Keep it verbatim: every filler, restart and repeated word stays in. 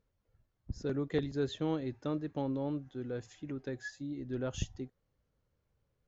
Sa localisation est indépendante de la phyllotaxie et de l'architecture.